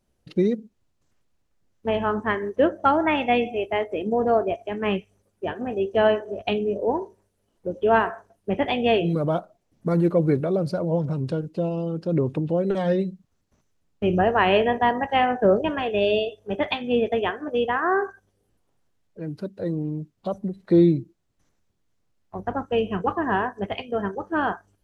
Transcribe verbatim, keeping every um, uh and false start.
Tiếp. Mày hoàn thành trước tối nay đây thì ta sẽ mua đồ đẹp cho mày, dẫn mày đi chơi, đi ăn đi uống, được chưa? Mày thích ăn gì? Nhưng mà ba, bao nhiêu công việc đó làm sao mà hoàn thành cho cho cho được trong tối nay? Thì bởi vậy nên ta mới trao thưởng cho mày nè. Mày thích ăn gì thì ta dẫn mày đi đó. Em thích ăn tteokbokki. Còn tteokbokki Hàn Quốc á hả? Mày thích ăn đồ Hàn Quốc hả?